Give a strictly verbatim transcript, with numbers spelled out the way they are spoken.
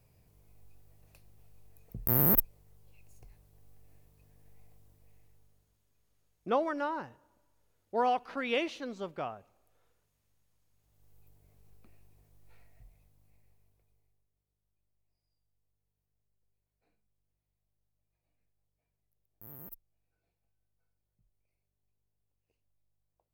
No, we're not. We're all creations of God.